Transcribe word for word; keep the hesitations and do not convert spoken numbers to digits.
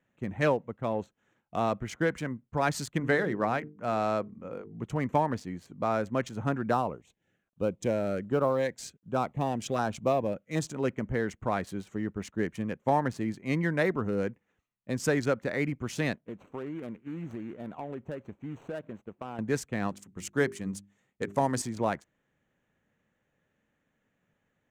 can help because uh, prescription prices can vary, right, uh, between pharmacies by as much as one hundred dollars. But uh, GoodRx.com slash Bubba instantly compares prices for your prescription at pharmacies in your neighborhood and saves up to eighty percent. It's free and easy and only takes a few seconds to find discounts for prescriptions at pharmacies like